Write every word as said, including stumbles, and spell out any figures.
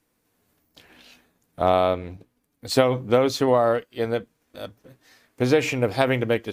Um, so those who are in the uh, position of having to make